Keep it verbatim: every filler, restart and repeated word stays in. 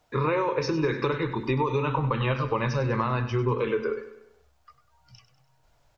Reo es el director ejecutivo de una compañía japonesa llamada Judo Ltd.